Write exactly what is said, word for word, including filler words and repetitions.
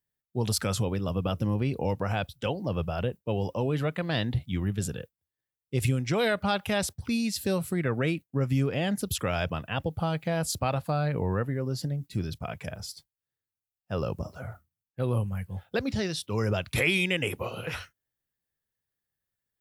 We'll discuss what we love about the movie or perhaps don't love about it, but we'll always recommend you revisit it. If you enjoy our podcast, please feel free to rate, review, and subscribe on Apple Podcasts, Spotify, or wherever you're listening to this podcast. Hello, Butler. Hello, Michael. Let me tell you the story about Cain and Abel.